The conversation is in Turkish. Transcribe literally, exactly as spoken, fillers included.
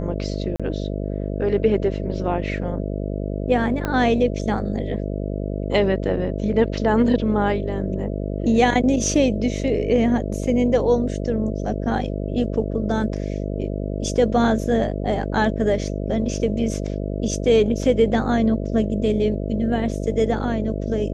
olmak istiyoruz. Öyle bir hedefimiz var şu an. Yani aile planları. Evet evet, yine planlarım ailemle. Yani şey düşü e, senin de olmuştur mutlaka ilkokuldan e, işte bazı e, arkadaşlıkların işte biz işte lisede de aynı okula gidelim, üniversitede de aynı okula